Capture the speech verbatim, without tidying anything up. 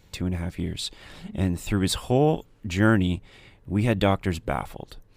two and a half years. And through his whole journey, we had doctors baffled.